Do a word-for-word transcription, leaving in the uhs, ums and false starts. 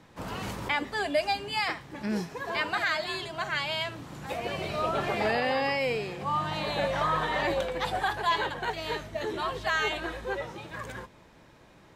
แอมตื่นได้ไงเนี่ยแอมมาหาลีหรือมาหาแอมเฮ้ยโอ้ยโอ้ยเจ็บน้องชาย